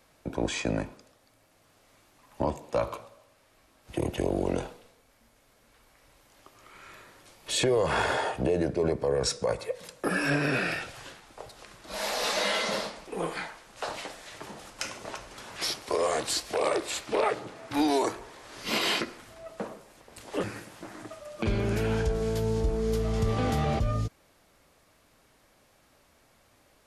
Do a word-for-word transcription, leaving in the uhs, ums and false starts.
толщины. Вот так, тетя Оля. Все, дяде Толе пора спать. Спать, спать, спать.